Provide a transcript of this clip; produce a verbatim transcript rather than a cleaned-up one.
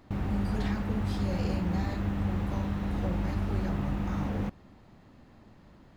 คือถ้าคุณเคลียร์เองได้คุณก็คงไม่คุยกับน้องเปา